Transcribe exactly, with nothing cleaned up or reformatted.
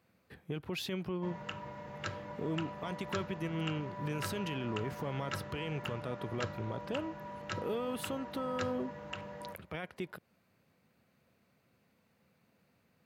El pur și simplu anticorpii din, din sângele lui, formați prin contactul cu laptele matern, sunt practic